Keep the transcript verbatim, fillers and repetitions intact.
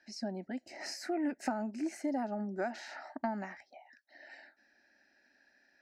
Puis sur les briques, sous le, enfin glisser la jambe gauche en arrière.